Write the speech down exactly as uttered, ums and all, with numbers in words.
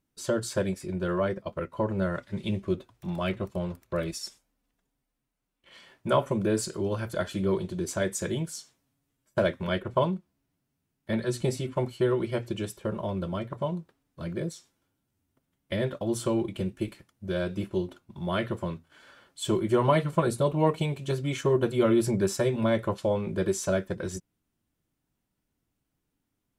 search settings in the right upper corner and input microphone phrase. Now from this, we'll have to actually go into the site settings, select microphone. And as you can see from here, we have to just turn on the microphone like this. And also we can pick the default microphone. So if your microphone is not working, just be sure that you are using the same microphone that is selected as